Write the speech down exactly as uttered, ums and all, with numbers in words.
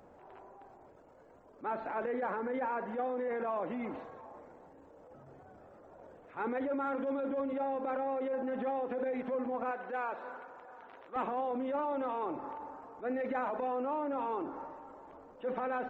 مسئله همه ادیان الهی است. همه مردم دنیا برای نجات بیت المقدس و حامیان آن و نگهبانان آن که فلسطین